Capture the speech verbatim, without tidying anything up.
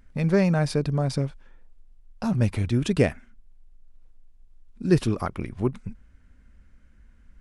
In vain I said to myself, "I'll make her do it again." Little ugly wooden